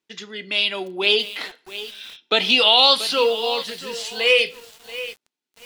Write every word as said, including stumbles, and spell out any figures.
to remain awake, but he also wanted to sleep.